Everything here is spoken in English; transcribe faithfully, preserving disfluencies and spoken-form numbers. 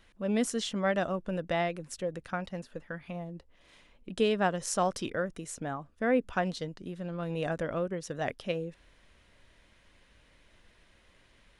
When Missus Shimerda opened the bag and stirred the contents with her hand, it gave out a salty, earthy smell, very pungent even among the other odors of that cave.